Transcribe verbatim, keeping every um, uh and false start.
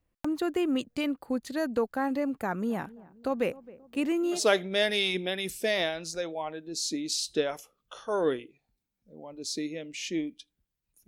ᱟᱢ ᱡᱩᱫᱤ ᱢᱤᱫᱴᱟᱝ ᱠᱷᱩᱪᱨᱟᱹ ᱫᱚᱠᱟᱱ ᱨᱮᱢ ᱠᱟᱹᱢᱤᱭᱟ, ᱛᱚᱵᱮ ᱠᱤᱨᱤᱧᱤᱭᱟᱹ Just like many, many fans, they wanted to see Steph Curry. They wanted to see him shoot